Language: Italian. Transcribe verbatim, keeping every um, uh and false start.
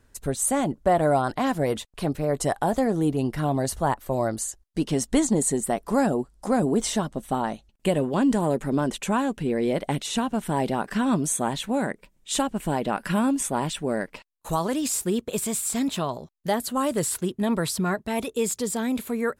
percent better on average compared to other leading commerce platforms. Because businesses that grow, grow with Shopify. Get a one dollar per month trial period at shopify.com slash work. Shopify.com slash work. Quality sleep is essential. That's why the Sleep Number Smart Bed is designed for your